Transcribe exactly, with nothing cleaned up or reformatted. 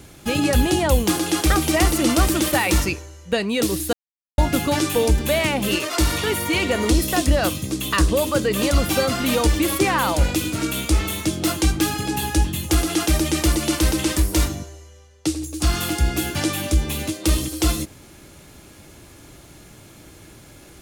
seis seis um. Acesse o nosso site danilo santos ponto com ponto br. Nos siga no Instagram, arroba Danilo Santli Oficial.